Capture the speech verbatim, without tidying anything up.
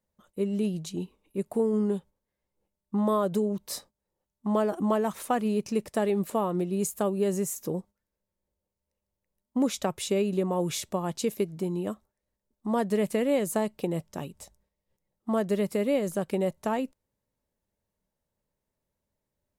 il-liġi ikun madut mal-affarijiet l-iktar infami li jistgħu jeżistu, mhux tab xejn li m'hawnx paċi fid-dinja. Madre Teresa kienet tajt. Madre Teresa kienet tajt